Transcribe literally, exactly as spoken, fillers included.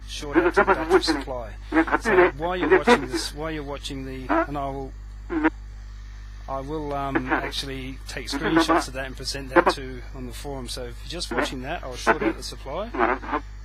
short out of battery supply. So while you're watching this, while you're watching the, and I will, I will um, actually take screenshots of that and present that to on the forum. So if you're just watching that, I'll short out the supply.